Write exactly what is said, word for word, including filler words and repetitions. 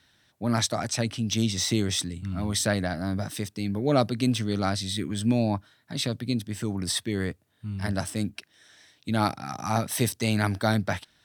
when I started taking Jesus seriously. Mm. I always say that, I'm about fifteen. But what I begin to realise is it was more, actually I begin to be filled with the Spirit. Mm. And I think, you know, at fifteen, I'm going back